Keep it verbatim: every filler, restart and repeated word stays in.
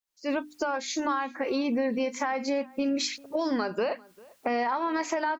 durup da şu marka iyidir diye tercih ettiğim bir şey olmadı. Ee, ama mesela